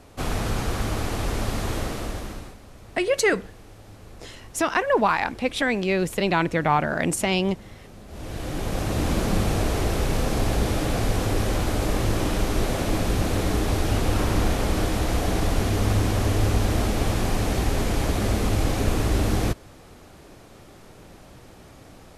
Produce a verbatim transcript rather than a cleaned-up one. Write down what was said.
A YouTube. So I don't know why I'm picturing you sitting down with your daughter and saying,